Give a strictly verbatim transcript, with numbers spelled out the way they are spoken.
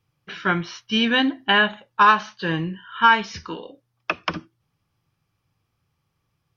From Stephen F. Austin High School.